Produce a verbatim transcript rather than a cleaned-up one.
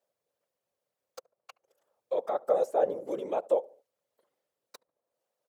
Okaka sani bonimato.